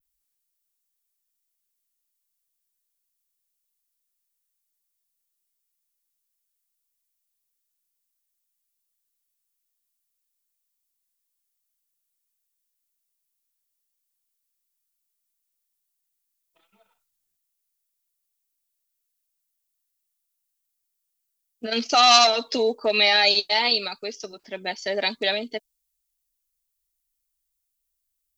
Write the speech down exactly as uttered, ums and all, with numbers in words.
Non so tu come hai lei, ma questo potrebbe essere tranquillamente